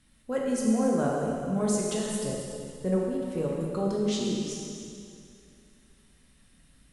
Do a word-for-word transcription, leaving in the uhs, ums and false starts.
What is more lovely, more suggestive, than a wheat field with golden sheaves?